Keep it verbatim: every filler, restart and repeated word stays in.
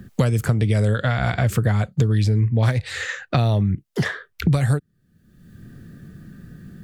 why they've come together. Uh, I forgot the reason why. Um, but her